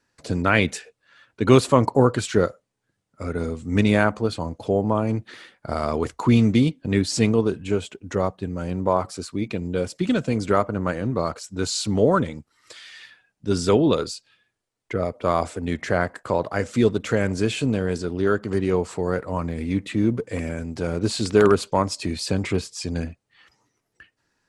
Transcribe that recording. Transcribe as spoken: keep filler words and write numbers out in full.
tonight, the Ghost Funk Orchestra out of Minneapolis on Coal Mine uh, with Queen Bee, a new single that just dropped in my inbox this week. And uh, speaking of things dropping in my inbox, this morning, the Zolas dropped off a new track called I Feel the Transition. There is a lyric video for it on a YouTube, and uh, this is their response to centrists in a